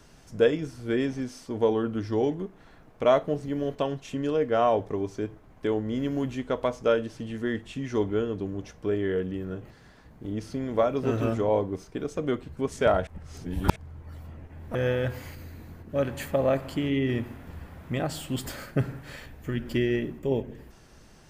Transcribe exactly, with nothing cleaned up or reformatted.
dez vezes o valor do jogo para conseguir montar um time legal, para você ter o mínimo de capacidade de se divertir jogando o multiplayer ali, né? E isso em vários uhum. outros jogos. Queria saber o que, que você acha. É, olha, te falar que me assusta, porque, pô,